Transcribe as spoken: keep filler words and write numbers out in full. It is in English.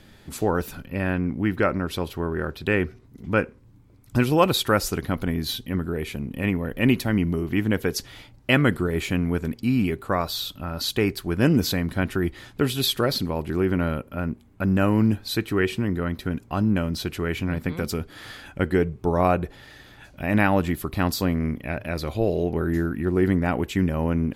forth, and we've gotten ourselves to where we are today. But there's a lot of stress that accompanies immigration anywhere, anytime you move, even if it's emigration with an E across uh, states within the same country, there's just stress involved. You're leaving a, a, a known situation and going to an unknown situation. And I think mm-hmm. that's a, a good broad analogy for counseling a, as a whole, where you're you're leaving that which you know and